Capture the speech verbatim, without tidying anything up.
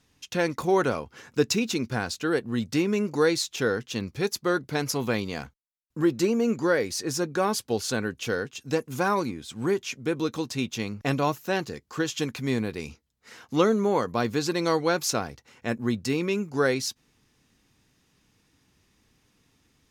Tancordo, the teaching pastor at Redeeming Grace Church in Pittsburgh, Pennsylvania. Redeeming Grace is a gospel-centered church that values rich biblical teaching and authentic Christian community. Learn more by visiting our website at redeeming grace